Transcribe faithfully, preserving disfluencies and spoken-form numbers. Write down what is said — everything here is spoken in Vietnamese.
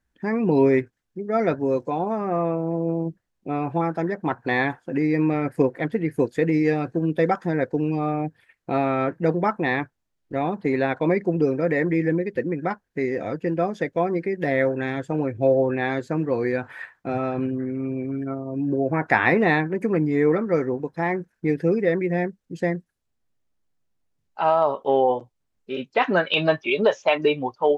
Tháng mười lúc đó là vừa có ờ, ờ, hoa tam giác mạch nè, sẽ đi em, ờ, phượt em thích đi phượt, sẽ đi ờ, cung Tây Bắc hay là cung ờ, ờ, Đông Bắc nè. Đó thì là có mấy cung đường đó để em đi lên mấy cái tỉnh miền Bắc, thì ở trên đó sẽ có những cái đèo nè, xong rồi hồ nè, xong rồi ờ, ờ, mùa hoa cải nè, nói chung là nhiều lắm, rồi ruộng bậc thang, nhiều thứ để em đi thêm đi xem. Ờ, ồ, thì chắc nên em nên chuyển lịch sang đi mùa thu.